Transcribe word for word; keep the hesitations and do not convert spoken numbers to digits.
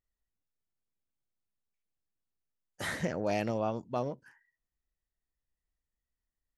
Bueno, vamos, vamos.